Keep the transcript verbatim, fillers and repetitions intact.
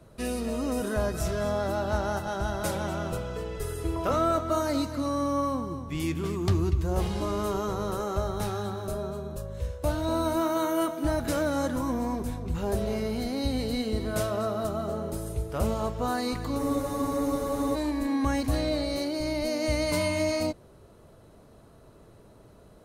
राजा तपाईको विरुद्धमा पाप नगरौँ भनेर तपाईको